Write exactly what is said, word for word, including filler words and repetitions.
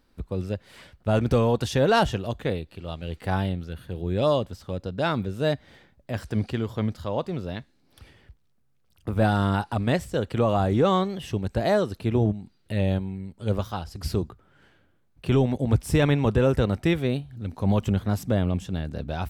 וכל זה. ואז מתעוררת השאלה של, אוקיי, כאילו, האמריקאים זה חירויות וזכויות אדם וזה, איך אתם כאילו יכולים להתחרות עם זה? והמסר, כאילו הרעיון שהוא מתאר, זה כאילו הם, רווחה, סגסוג. כאילו הוא מציע מין מודל אלטרנטיבי למקומות שהוא נכנס בהם, לא משנה, באפריקה,